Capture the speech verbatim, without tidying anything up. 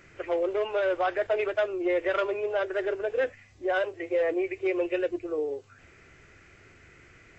እንደውም በአጋጣሚ በጣም የገረመኝና አንድ ነገር ብነግርህ ያን የሚዲኬ መንገድ ላይ ብሎ